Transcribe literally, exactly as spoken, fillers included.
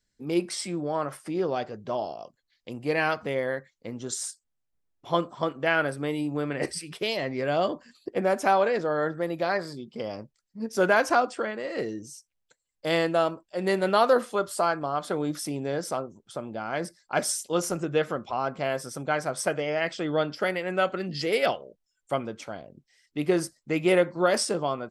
makes you want to feel like a dog and get out there and just hunt hunt down as many women as you can, you know? And that's how it is, or as many guys as you can. So that's how Trent is. And um and then another flip side mobster, we've seen this on some guys. I've listened to different podcasts, and some guys have said they actually run Trent and end up in jail from the trend because they get aggressive on the